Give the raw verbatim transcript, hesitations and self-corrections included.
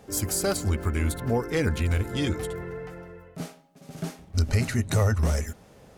successfully produced more energy than it used. The Patriot Card Writer.